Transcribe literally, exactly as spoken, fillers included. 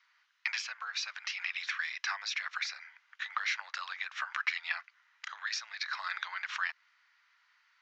In December of seventeen eighty-three, Thomas Jefferson, congressional delegate from Virginia, who recently declined going to France,